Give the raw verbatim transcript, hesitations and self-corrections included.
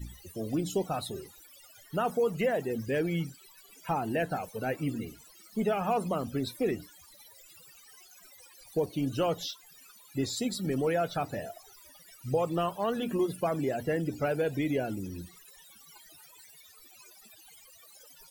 for Windsor Castle. Na for there dem bury her later for that evening with her husband Prince Philip for King George the Sixth Memorial Chapel, but na only close family attend the private burial.